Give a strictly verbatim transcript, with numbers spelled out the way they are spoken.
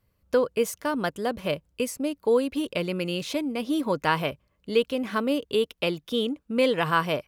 तो इसका मतलब है इसमें कोई भी एलिमिनेशन नहीं होता है, लेकिन हमें एक एल्कीन मिल रहा है।